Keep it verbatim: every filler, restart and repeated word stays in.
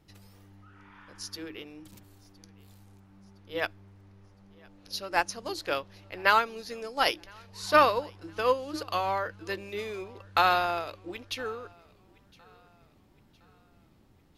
Let's do it in... Yep. So that's how those go. And now I'm losing the light. So those are the new uh, winter